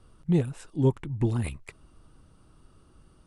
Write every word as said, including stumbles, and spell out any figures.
Myth looked blank.